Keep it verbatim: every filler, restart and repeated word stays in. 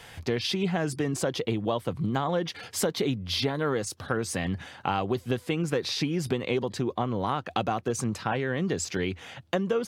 She has been such a wealth of knowledge, such a generous person uh, with the things that she's been able to unlock about this entire industry. And those